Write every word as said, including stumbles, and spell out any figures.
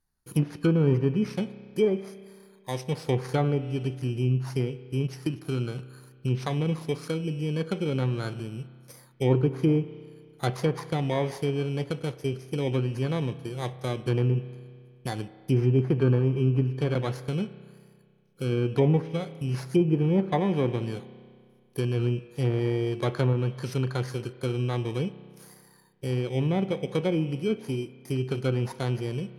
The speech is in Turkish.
İlk bölümü izlediysen direkt aslında sosyal medyadaki linki, linç kültürünü, insanların sosyal medyaya ne kadar önem verdiğini, oradaki açığa çıkan bazı şeylerin ne kadar tehlikeli olabileceğini anlatıyor. Hatta dönemin, yani dizideki dönemin İngiltere Başkanı e, domuzla ilişkiye girmeye falan zorlanıyor. Dönemin e, bakanının kızını kaçırdıklarından dolayı. E, onlar da o kadar iyi biliyor ki Twitter'dan linçleneceğini.